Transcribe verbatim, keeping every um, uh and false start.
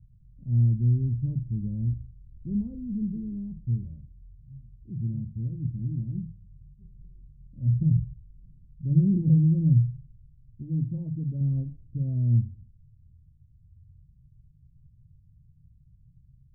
Uh, there is help for that. There might even be an app for that. There's an app for everything, right? Uh, but anyway, we're gonna we're gonna talk about. Uh,